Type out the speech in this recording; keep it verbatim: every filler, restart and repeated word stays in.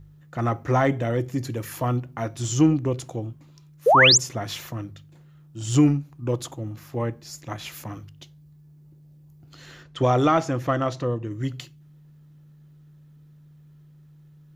can apply directly to the fund at zoom.com forward slash fund. Zoom.com forward slash fund. To our last and final story of the week.